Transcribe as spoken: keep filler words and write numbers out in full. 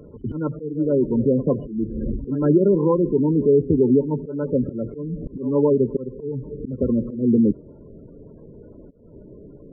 Es una pérdida de confianza absoluta. El mayor error económico de este gobierno fue la cancelación del nuevo aeropuerto internacional de México.